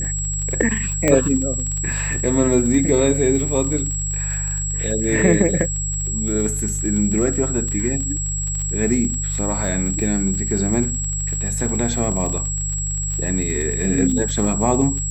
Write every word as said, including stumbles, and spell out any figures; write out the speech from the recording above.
يا دين أمي. اما المزيكا بقى يا سيدي الفاضل يعني، بس الس- دلوقتي واخدة اتجاه غريب بصراحة. يعني كده المزيكا زمان كانت تحسها كلها شبه بعضها، يعني ال- مم. الراب شبه بعضه،